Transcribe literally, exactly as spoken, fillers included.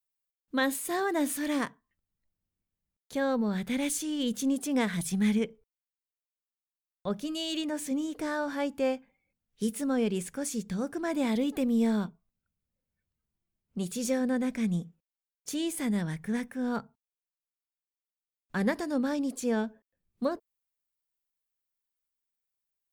真っ青な空。今日も新しい一日が始まる。お気に入りのスニーカーを履いて、いつもより少し遠くまで歩いてみよう。日常の中に小さなワクワクを。あなたの毎日をもっと